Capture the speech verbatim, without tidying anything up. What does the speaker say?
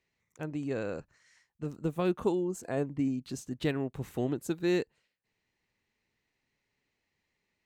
and the uh, the the vocals and the just the general performance of it.